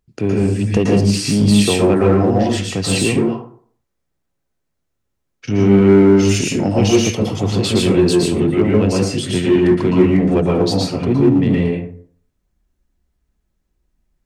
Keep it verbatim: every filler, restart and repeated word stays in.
Euh, Vitality sur Valorant, je suis pas sûr. Je, je- en vrai, je suis pas trop concentré sur les, sur les violons, ouais, c'est plus les, les connus, bon, Valorant, c'est connu, mais